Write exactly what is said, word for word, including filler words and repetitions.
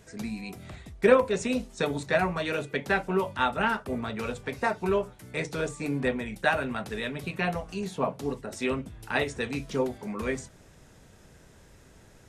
Lili. Creo que sí, se buscará un mayor espectáculo, habrá un mayor espectáculo, esto es sin demeritar al material mexicano y su aportación a este Big Show como lo es